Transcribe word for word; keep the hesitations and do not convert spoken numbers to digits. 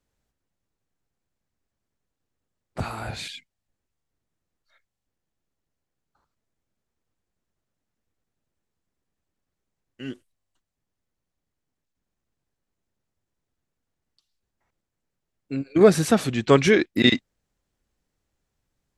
Bah, je- Hmm. Ouais, c'est ça, faut du temps de jeu. Et